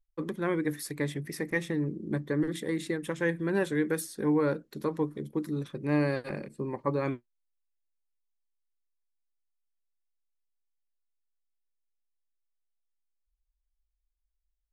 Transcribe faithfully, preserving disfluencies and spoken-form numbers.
التطبيق العملي بيبقى في سكاشن في سكاشن ما بتعملش أي شيء، مش عارف أي منهج غير بس هو تطبق الكود اللي خدناه في المحاضرة.